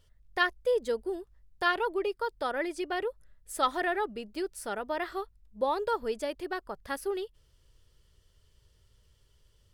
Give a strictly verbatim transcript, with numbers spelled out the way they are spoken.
ତାତି ଯୋଗୁଁ ତାରଗୁଡ଼ିକ ତରଳିଯିବାରୁ ସହରର ବିଦ୍ୟୁତ୍ ସରବରାହ ବନ୍ଦ ହୋଇଯାଇଥିବା କଥା ଶୁଣି